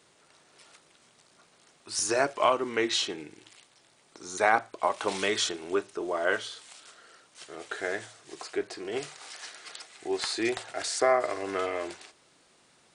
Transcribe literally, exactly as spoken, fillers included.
Zap automation. Zap automation with the wires. Okay, looks good to me. We'll see. I saw on um,